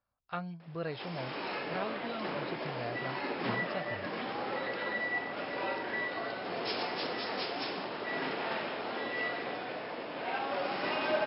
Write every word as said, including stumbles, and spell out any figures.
आं बोराय समाव रावबो आंखौ जोथोन लायाब्ला मा जागोन?